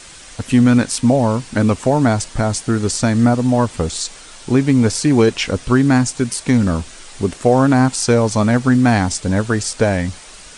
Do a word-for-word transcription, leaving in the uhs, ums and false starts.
A few minutes more, and the foremast passed through the same metamorphosis, leaving the Sea Witch a three-masted schooner, with fore and aft sails on every mast and every stay.